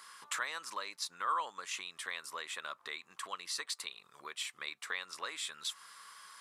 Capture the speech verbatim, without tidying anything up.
translates Neural Machine Translation Update in twenty sixteen, which made translations